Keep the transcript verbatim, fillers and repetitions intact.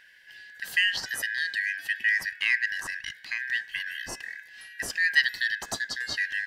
The first is a need to infuse with animism and pop-up literacy, a school dedicated to teaching children